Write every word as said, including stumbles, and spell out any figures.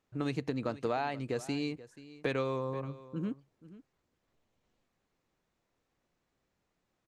No me dijiste ni cuánto va, ni qué así, pero... ujú.